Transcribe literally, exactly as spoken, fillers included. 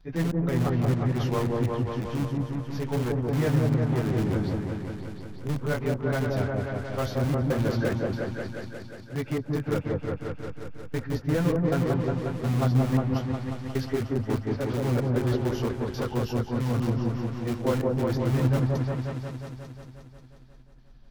que tenga una imagen visual que se convertiría en un piel de vida. Un crack plancha, facilita en las calles. ¿De qué se trata? De Cristiano Ronaldo, más nada es que el fútbol que está con la redes por sorpresa con su el cual no es tremenda.